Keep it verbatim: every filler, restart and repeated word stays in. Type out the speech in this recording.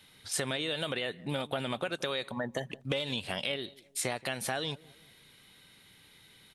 Se me ha ido el nombre, ya- no, cuando me acuerdo te voy a comentar. Bellingham, él se ha cansado